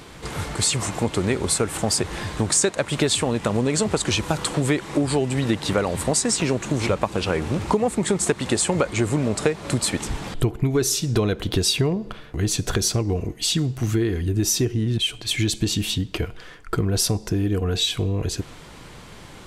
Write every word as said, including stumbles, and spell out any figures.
que si vous vous cantonnez au sol français. Donc cette application en est un bon exemple parce que j'ai pas trouvé aujourd'hui d'équivalent en français. Si j'en trouve, je la partagerai avec vous. Comment fonctionne cette application? bah, Je vais vous le montrer tout de suite. Donc nous voici dans l'application. Vous voyez, c'est très simple. Bon, ici vous pouvez, il y a des séries sur des sujets spécifiques comme la santé, les relations, et cetera.